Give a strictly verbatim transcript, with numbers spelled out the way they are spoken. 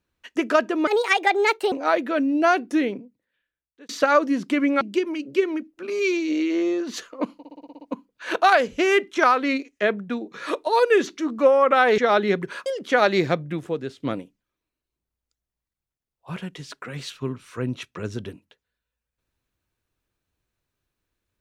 They got the money, I got nothing. I got nothing. The Saudis giving up. Give me, give me, please. I hate Charlie Hebdo. Honest to God, I hate Charlie Hebdo. Kill Charlie Hebdo for this money. What a disgraceful French president.